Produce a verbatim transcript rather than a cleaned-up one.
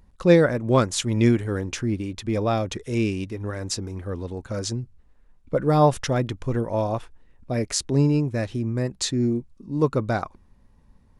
Claire at once renewed her entreaty to be allowed to aid in ransoming her little cousin, but Ralph tried to put her off by explaining that he meant to look about.